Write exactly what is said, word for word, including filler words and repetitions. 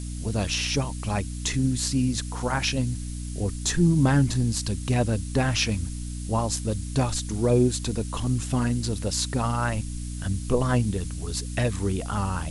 with a shock like two seas crashing or two mountains together dashing, whilst the dust rose to the confines of the sky, and blinded was every eye.